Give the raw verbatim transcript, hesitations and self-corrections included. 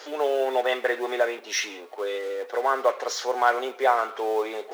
primo novembre duemilaventicinque, provando a trasformare un impianto in